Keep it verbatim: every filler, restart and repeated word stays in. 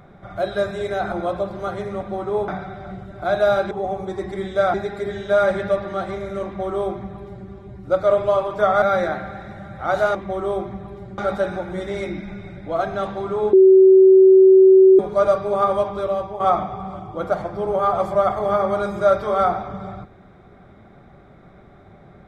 الذين وتطمئن قلوب ألا بهم بذكر الله بذكر الله تطمئن القلوب. ذكر الله تعالى على قلوب المؤمنين وأن قلوب قلقها واضطرابها وتحضرها أفراحها ولذاتها